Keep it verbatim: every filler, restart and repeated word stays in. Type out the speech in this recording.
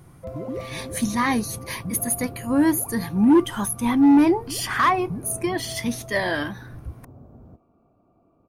Vielleicht ist es der größte Mythos der Menschheitsgeschichte.